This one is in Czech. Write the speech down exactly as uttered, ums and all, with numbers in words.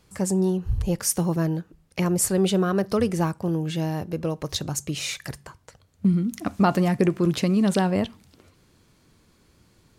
Zní, jak z toho ven. Já myslím, že máme tolik zákonů, že by bylo potřeba spíš škrtat. Uh-huh. A máte nějaké doporučení na závěr?